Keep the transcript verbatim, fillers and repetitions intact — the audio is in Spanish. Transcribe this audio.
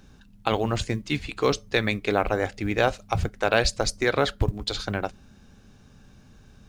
Algunos científicos temen que la radiactividad afectará estas tierras por muchas generaciones.